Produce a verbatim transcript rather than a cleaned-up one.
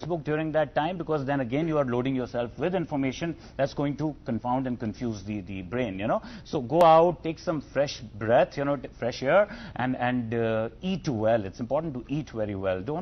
Facebook during that time, because then again you are loading yourself with information that's going to confound and confuse the the brain, you know. So go out, take some fresh breath, you know, fresh air, and and uh, eat well. It's important to eat very well. Don't